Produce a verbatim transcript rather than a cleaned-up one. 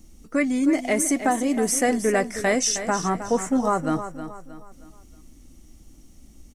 Colline est séparée de celle de la Crèche par un profond ravin.